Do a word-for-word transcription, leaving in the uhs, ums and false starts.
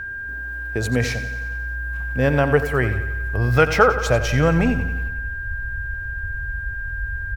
his mission. Then number three, the church. That's you and me.